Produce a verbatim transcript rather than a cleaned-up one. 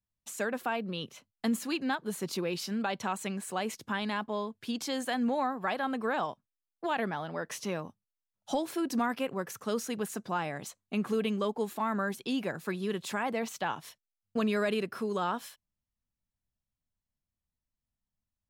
certified meat, and sweeten up the situation by tossing sliced pineapple, peaches, and more right on the grill. Watermelon works too. Whole Foods Market works closely with suppliers, including local farmers eager for you to try their stuff. When you're ready to cool off,